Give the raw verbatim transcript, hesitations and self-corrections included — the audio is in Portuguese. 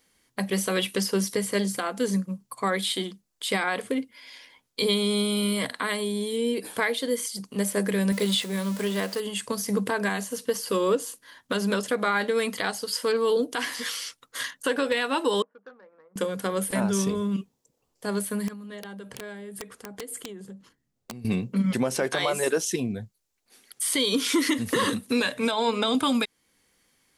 Aí precisava de pessoas especializadas em corte de árvore. E aí, parte desse, dessa grana que a gente ganhou no projeto, a gente conseguiu pagar essas pessoas, mas o meu trabalho, entre aspas, foi voluntário. Só que eu ganhava bolsa também, né? Então eu tava Ah, sim. sendo, tava sendo remunerada para executar a pesquisa. Uhum. Hum, De uma certa Mas, maneira, sim, né? sim, N- não, não tão bem.